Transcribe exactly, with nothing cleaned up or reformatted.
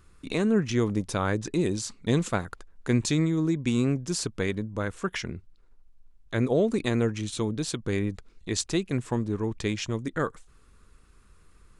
The energy of the tides is, in fact, continually being dissipated by friction, and all the energy so dissipated is taken from the rotation of the Earth.